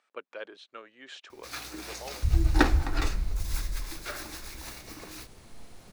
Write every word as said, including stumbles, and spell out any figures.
but that is no use to us for the moment.